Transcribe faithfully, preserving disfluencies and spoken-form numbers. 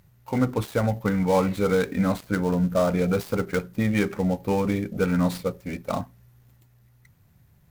Come possiamo coinvolgere i nostri volontari ad essere più attivi e promotori delle nostre attività?